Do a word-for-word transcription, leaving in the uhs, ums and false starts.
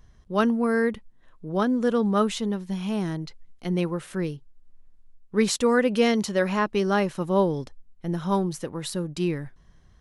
One word, one little motion of the hand, and they were free, restored again to their happy life of old and the homes that were so dear.